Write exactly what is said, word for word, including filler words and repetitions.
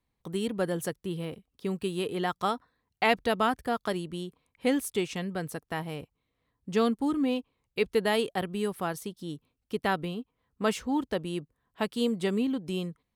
تقدیر بدل سکتی ہے کیونکہ یہ علاقہ ایبٹ آباد کا قریبی ہل سٹیشن بن سکتا ہے جونپور میں ابتدائی عربی و فارسی کی کتابیں مشہور طبیب حکیم جمیل الدین